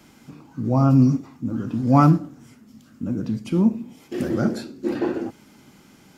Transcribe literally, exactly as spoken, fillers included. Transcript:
one, negative one, negative two, like that.